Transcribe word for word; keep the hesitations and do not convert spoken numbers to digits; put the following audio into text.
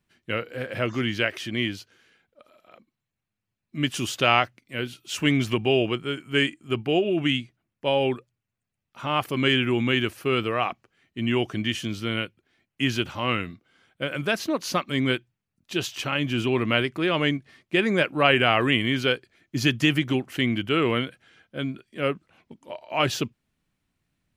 you know, how good his action is. Uh, Mitchell Starc, you know, swings the ball, but the, the, the ball will be bowled half a metre to a metre further up in your conditions than it is at home. And, and that's not something that just changes automatically. I mean, getting that radar in is a is a difficult thing to do. And, and you know, I suppose